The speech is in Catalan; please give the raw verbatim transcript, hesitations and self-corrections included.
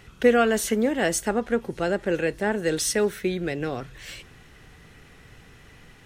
Però la senyora estava preocupada pel retard del seu fill menor